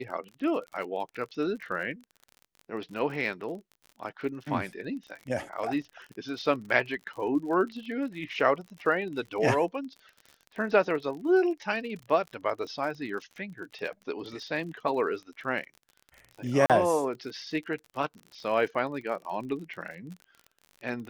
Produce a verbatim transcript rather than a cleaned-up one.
how to do it. I walked up to the train. There was no handle. I couldn't find anything. Yeah. How these? Is this some magic code words that you you shout at the train and the door yeah. opens? Turns out there was a little tiny button about the size of your fingertip that was the same color as the train. Like, yes. Oh, it's a secret button. So I finally got onto the train, and